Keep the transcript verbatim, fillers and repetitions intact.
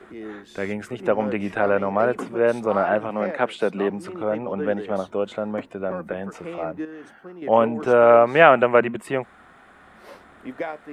Da ging es nicht darum, digitaler Nomade zu werden, sondern einfach nur in Kapstadt leben zu können und wenn ich mal nach Deutschland möchte, dann dahin zu fahren. Und ähm, ja, und dann war die Beziehung